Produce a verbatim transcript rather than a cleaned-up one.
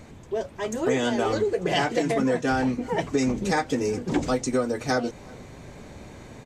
Well, I know and um, a little bit captains, when they're done being captainy, like to go in their cabin.